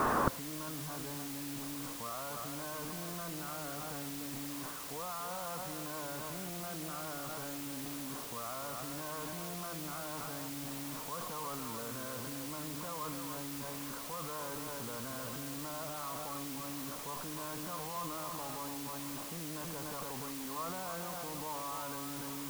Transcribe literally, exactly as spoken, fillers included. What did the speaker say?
فيمن هديت وعافنا فيمن عافيت وعافنا فيمن عافيت وعافنا فيمن عافيت وتولنا فيمن توليت وبارك لنا فيما أعطيت وقنا شر ما قضيت إنك تقضي ولا يقضى عليك